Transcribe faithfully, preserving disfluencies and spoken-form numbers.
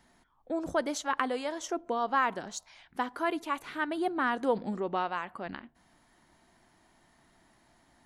اون خودش و علایقش رو باور داشت و کاری کرد همه مردم اون رو باور کنن.